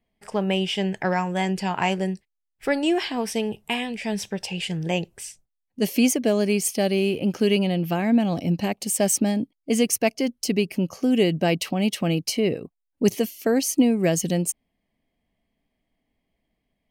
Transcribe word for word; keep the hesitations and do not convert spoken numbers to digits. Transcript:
reclamation around Lantau Island for new housing and transportation links. The feasibility study, including an environmental impact assessment, is expected to be concluded by twenty twenty-two, with the first new residents